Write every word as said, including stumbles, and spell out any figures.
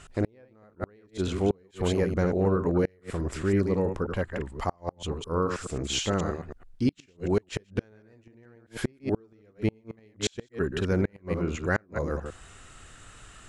and he had not raised his voice when he had been ordered away from three little protective piles of earth and stone, each of which had done an engineering feat worthy of being made sacred to the name of his grandmother.